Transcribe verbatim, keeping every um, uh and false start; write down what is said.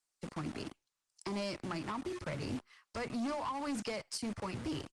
to point B. And it might not be pretty, but you'll always get to point B.